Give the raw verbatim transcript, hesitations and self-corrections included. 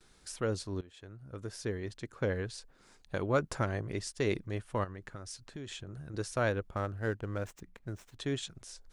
resolution of the series declares at what time a state may form a constitution and decide upon her domestic institutions.